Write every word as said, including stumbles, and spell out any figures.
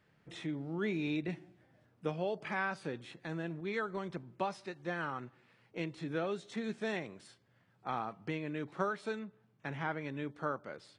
to read the whole passage, and then we are going to bust it down into those two things, uh, being a new person and having a new purpose.